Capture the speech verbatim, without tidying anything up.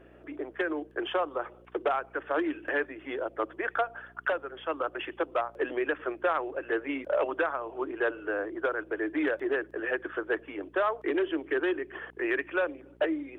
بإمكانه إن شاء الله بعد تفعيل هذه التطبيقة قادر إن شاء الله باش يتبع الملف نتاعو الذي أودعه إلى الإدارة البلدية خلال الهاتف الذكي نتاعو. ينجم كذلك يركلامي أي